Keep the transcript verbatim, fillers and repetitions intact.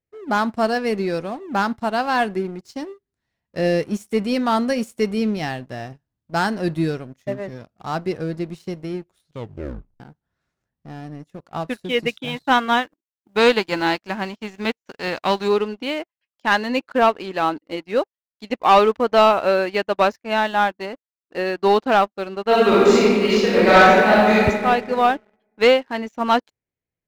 Ben para veriyorum. Ben para verdiğim için e, istediğim anda istediğim yerde. Ben ödüyorum Evet. çünkü. Abi öyle bir şey değil kusura bakma. Yani çok absürt Türkiye'deki işler. insanlar böyle genellikle hani hizmet e, alıyorum diye kendini kral ilan ediyor. Gidip Avrupa'da e, ya da başka yerlerde e, doğu taraflarında da böyle bir şekilde işte ve gerçekten büyük bir saygı var ve hani sanatçı